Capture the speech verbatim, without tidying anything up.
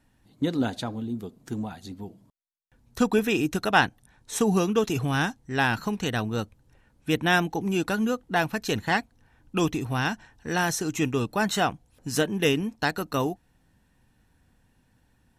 nhất là trong cái lĩnh vực thương mại dịch vụ. Thưa quý vị, thưa các bạn, xu hướng đô thị hóa là không thể đảo ngược. Việt Nam cũng như các nước đang phát triển khác, đô thị hóa là sự chuyển đổi quan trọng dẫn đến tái cơ cấu